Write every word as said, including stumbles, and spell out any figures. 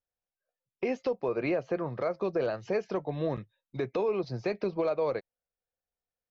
Esto podría ser un rasgo del ancestro común de todos los insectos voladores.